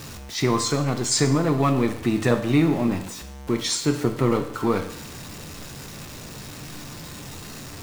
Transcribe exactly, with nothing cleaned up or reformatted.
She also had a similar one with B W on it, which stood for Baroque work.